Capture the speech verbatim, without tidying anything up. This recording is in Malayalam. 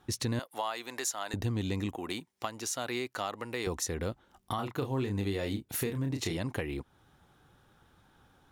യിസ്റ്റിന് വായുവിന്റെ സാന്നിധ്യമില്ലെങ്കിൽ കൂടി പഞ്ചസാരയെ carbon dye oxide, alcohol എന്നിവയായി ferment ചെയ്യാൻ കഴിയും.